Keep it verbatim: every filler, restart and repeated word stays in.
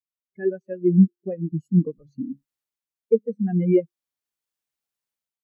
fiscal va a ser de un cuarenta y cinco por ciento. Esta es una medida